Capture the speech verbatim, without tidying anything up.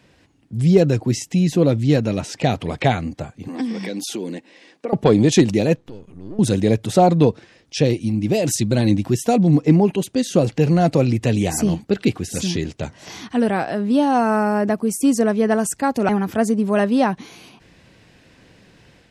Via da quest'isola, via dalla scatola, canta in una sua canzone. Però poi invece il dialetto lo usa, il dialetto sardo c'è in diversi brani di quest'album e molto spesso alternato all'italiano. Sì, perché questa sì. scelta? Allora, via da quest'isola, via dalla scatola è una frase di Volavia